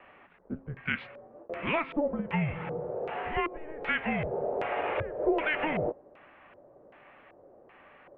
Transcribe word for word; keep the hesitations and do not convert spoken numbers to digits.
Rassemblez-vous. Mobilisez-vous. Défendez-vous.